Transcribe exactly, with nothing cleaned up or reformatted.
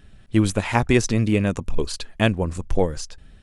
He was the happiest Indian at the post, and one of the poorest.